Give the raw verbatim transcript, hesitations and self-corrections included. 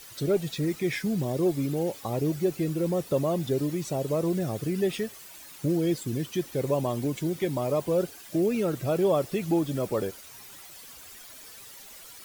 અચરજ છે કે શું મારો વીમો આરોગ્ય કેન્દ્રમાં તમામ જરૂરી સારવારોને આવરી લેશે? હું એ સુનિશ્ચિત કરવા માંગુ છું કે મારા પર કોઈ અણધાર્યો આર્થિક બોજ ન પડે.